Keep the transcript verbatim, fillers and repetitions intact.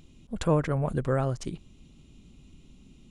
What order and what liberality?